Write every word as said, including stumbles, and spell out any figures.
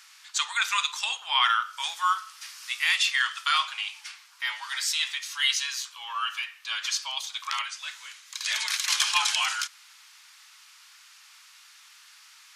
So we're going to throw the cold water over the edge here of the balcony, and we're going to see if it freezes or if it uh, just falls to the ground as liquid. Then we're going to throw the hot water